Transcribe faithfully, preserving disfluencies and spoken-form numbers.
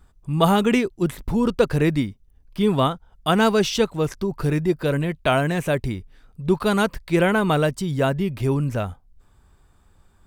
महागडी उत्स्फूर्त खरेदी किंवा अनावश्यक वस्तू खरेदी करणे टाळण्यासाठी दुकानात किराणा मालाची यादी घेऊन जा.